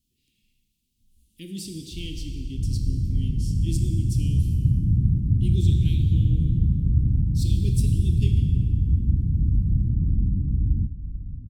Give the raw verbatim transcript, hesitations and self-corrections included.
Every single chance you can get to score points. It's going to be tough. Eagles are at home. So I'm going to I'm gonna pick